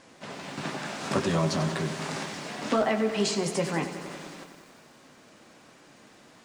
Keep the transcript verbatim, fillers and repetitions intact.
But the odds aren't good. Well, every patient is different.